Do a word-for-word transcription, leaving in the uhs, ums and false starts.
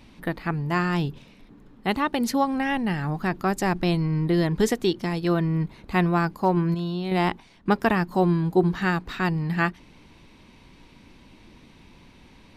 กระทำได้และถ้าเป็นช่วงหน้าหนาวค่ะก็จะเป็นเดือนพฤศจิกายนธันวาคมนี้และมกราคมกุมภาพันธ์นะคะ